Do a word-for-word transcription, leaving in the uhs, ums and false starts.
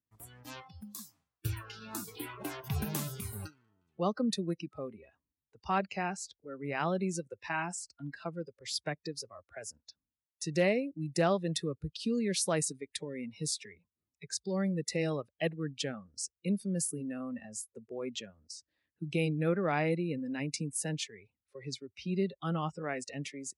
Welcome to Wikipedia, the podcast where realities of the past uncover the perspectives of our present. Today, we delve into a peculiar slice of Victorian history, exploring the tale of Edward Jones, infamously known as the Boy Jones, who gained notoriety in the nineteenth century for his repeated unauthorized entries